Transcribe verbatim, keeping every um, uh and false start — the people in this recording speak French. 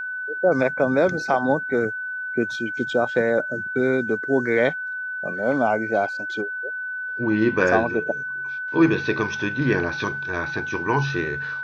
Ouais, mais quand même, ça montre que, que tu, que tu as fait un peu de progrès quand même, arriver à la ceinture. Oui, Ça ben, montre que oui, ben c'est comme je te dis, hein, la, ceinture blanche, c'est